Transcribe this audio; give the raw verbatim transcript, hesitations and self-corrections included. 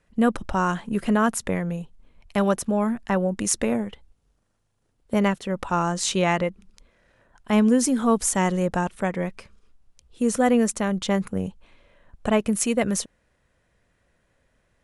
"No, Papa, you cannot spare me, and what's more, I won't be spared." Then after a pause, she added, "I am losing hope sadly about Frederick. He is letting us down gently, but I can see that Miss